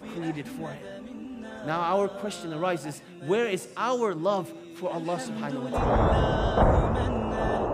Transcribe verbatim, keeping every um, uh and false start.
pleaded for him. Now our question arises, where is our love for Allah subhanahu wa ta'ala?